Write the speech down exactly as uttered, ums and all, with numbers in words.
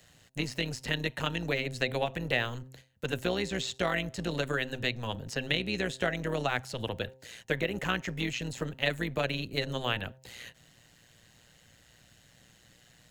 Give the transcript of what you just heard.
These things tend to come in waves. They go up and down. But the Phillies are starting to deliver in the big moments, and maybe they're starting to relax a little bit. They're getting contributions from everybody in the lineup.